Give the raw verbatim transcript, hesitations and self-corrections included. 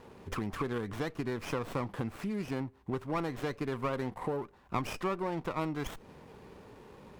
between Twitter executives show some confusion, with one executive writing, quote, "I'm struggling to understand